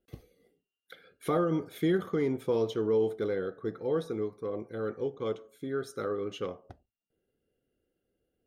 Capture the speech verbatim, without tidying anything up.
Fearim fíorchaoin fáilte romhibh go léir chuig Áras an Uachtaráin ar an ócáid fíor stairiúil seo.